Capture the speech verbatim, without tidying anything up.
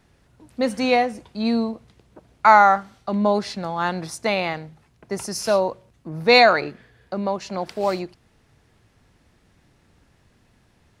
Miz Diaz, you are emotional. I understand. This is so very emotional for you.